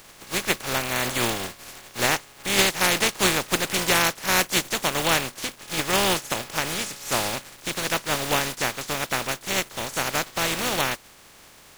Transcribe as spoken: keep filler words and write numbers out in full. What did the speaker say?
วิกฤตพลังงานอยู่และ บี เอ ไทยได้คุยกับคุณอภิญญาทาจิตเจ้าของรางวัล Tip Hero สองพันยี่สิบสองที่เพิ่งรับรางวัลจากกระทรวงการต่างประเทศของสหรัฐไปเมื่อวาน